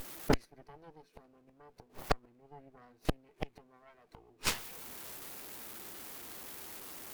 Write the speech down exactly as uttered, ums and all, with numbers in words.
Disfrutando de su anonimato, a menudo iba al cine y tomaba el autobús.